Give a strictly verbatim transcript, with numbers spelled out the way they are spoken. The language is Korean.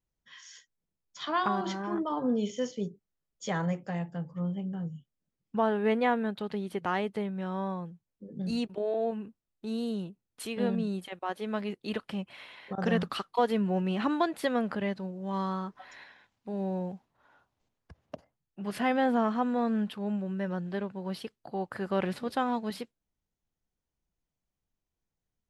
자랑하고 아, 싶은 마음은 있을 수 있지 않을까? 약간 그런 생각이. 맞아. 왜냐하면 저도 이제 나이 들면 응, 이 몸이 응, 지금이 이제 마지막에 이렇게 그래도 맞아. 가꿔진 몸이 한 번쯤은 그래도 와, 뭐, 뭐 살면서 한번 좋은 몸매 만들어 보고 싶고 그거를 소장하고